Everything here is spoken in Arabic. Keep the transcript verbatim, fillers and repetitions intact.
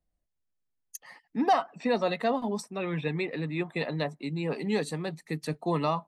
ما في نظرك ما هو السيناريو الجميل الذي يمكن أن نعت أن ي أن يُعتمد كتكون